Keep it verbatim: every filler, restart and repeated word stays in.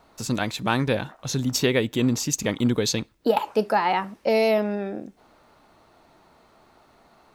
så sådan et arrangement der, og så lige tjekker igen en sidste gang, inden du går i seng? Ja, det gør jeg. Øhm...